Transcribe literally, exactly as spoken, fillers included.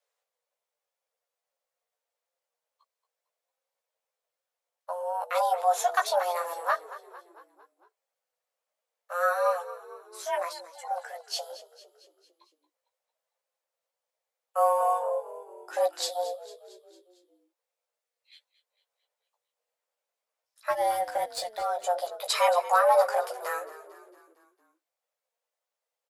어, 아니 뭐 술값이 많이 나가는가? 아, 술 마시면 좀 그렇지. 어, 그렇지. 하긴 그렇지. 또 저기 또 잘 먹고 하면은 그렇겠다.